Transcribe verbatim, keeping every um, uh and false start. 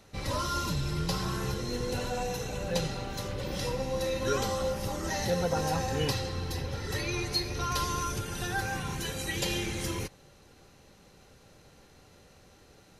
Trên ba bằng không? Ừ.